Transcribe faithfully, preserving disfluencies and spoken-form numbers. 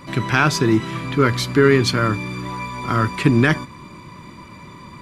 capacity to experience our, our connect